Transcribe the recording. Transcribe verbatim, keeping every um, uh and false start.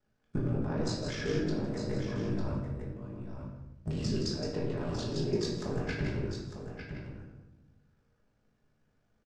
Wenn man weiß, was schön sein kann, denkt man ja, diese Zeit der Jahres ist voller Stille.